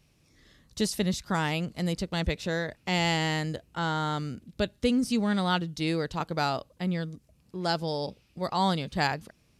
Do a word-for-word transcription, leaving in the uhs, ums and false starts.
just finished crying, and they took my picture. And um, but things you weren't allowed to do or talk about, and your level were all in your tag.